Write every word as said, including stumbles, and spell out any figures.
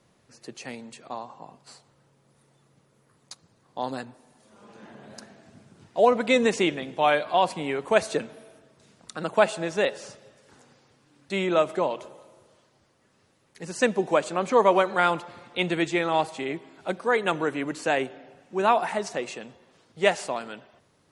to change our hearts. Amen. Amen. I want to begin this evening by asking you a question. And the question is this: do you love God? It's a simple question. I'm sure if I went round individually and asked you, a great number of you would say, without hesitation, yes, Simon,